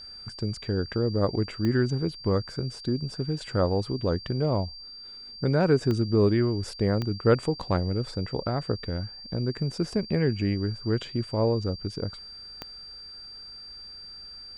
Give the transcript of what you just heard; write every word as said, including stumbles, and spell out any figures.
Langston's character about which readers of his books and students of his travels would like to know, and that is his ability to withstand the dreadful climate of Central Africa and the consistent energy with which he follows up his exploration.